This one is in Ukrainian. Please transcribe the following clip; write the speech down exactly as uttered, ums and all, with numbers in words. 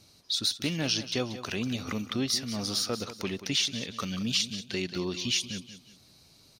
Суспільне життя в Україні ґрунтується на засадах політичної, економічної та ідеологічної